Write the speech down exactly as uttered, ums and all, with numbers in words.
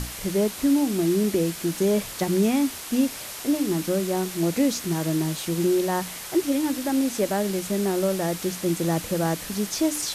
Pepe Tumu Mayimbe Guze Jamien Di Ningazo Yang Modus Narana Shugila and Hiringa Sheba listen a lola distance la Peba to the chess